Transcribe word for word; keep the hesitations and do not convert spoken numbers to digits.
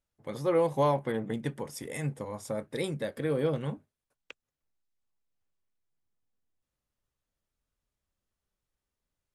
Pues nosotros hemos jugado por el veinte por ciento, o sea, treinta creo yo, ¿no?